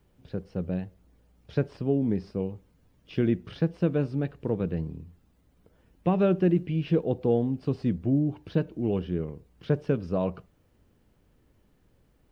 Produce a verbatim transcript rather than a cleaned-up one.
před sebe, před svou mysl, čili před se vezme k provedení. Pavel tedy píše o tom, co si Bůh předuložil, předsevzal k